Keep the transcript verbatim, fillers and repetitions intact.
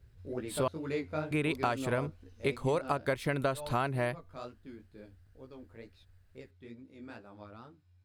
ਸਵਾਮੀਗਿਰੀ ਆਸ਼ਰਮ ਇੱਕ ਹੋਰ ਆਕਰਸ਼ਣ ਦਾ ਸਥਾਨ ਹੈ।